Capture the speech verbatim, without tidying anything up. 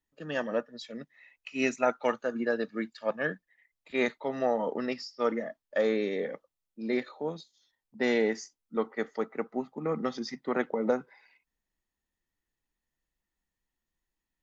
que me llamó la atención, que es la corta vida de Brit Turner, que es como una historia eh, lejos de lo que fue Crepúsculo. No sé si tú recuerdas.